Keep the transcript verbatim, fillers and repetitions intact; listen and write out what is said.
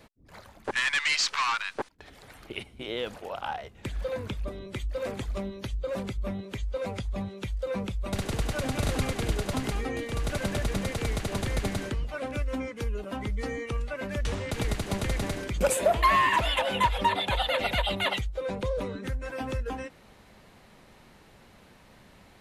Enemy spotted. Yeah, boy.